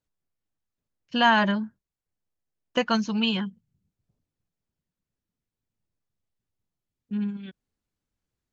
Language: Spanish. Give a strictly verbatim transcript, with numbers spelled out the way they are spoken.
Claro, te consumía. Mm,